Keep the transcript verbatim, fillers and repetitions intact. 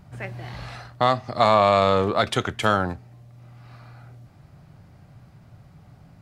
What's like that? Huh? Uh, I took a turn.